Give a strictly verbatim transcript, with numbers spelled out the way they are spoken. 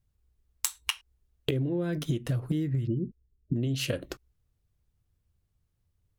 Emwe wagiyitaho ibiri n'ishatu.